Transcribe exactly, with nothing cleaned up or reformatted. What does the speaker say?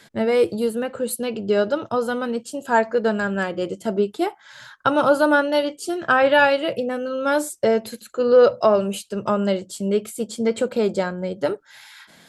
Ve yüzme kursuna gidiyordum. O zaman için farklı dönemlerdeydi tabii ki. Ama o zamanlar için ayrı ayrı inanılmaz e, tutkulu olmuştum onlar için de. İkisi için de çok heyecanlıydım.